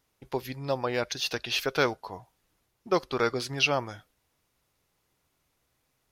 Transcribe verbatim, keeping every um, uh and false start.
I powinno majaczyć takie światełko, do którego zmierzamy.